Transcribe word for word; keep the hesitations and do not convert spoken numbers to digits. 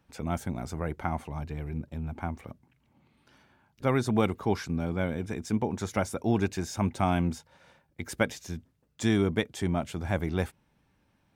And I think that's a very powerful idea in, in the pamphlet. There is a word of caution, though. There, it's important to stress that audit is sometimes expected to do a bit too much of the heavy lift.